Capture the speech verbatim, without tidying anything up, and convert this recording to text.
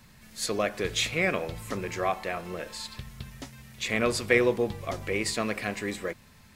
Select a channel from the drop-down list. Channels available are based on the country's regulation.